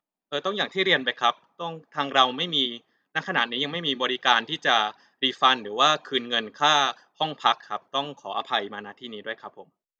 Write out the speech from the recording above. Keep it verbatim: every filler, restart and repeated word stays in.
เออ ต้องอย่างที่เรียนไปครับ ต้อง ทางเราไม่มี ณ ขณะนี้ยังไม่มีบริการที่จะ refund หรือว่าคืนเงินค่าห้องพักครับ ต้องขออภัยมา ณ ที่นี้ด้วยครับผม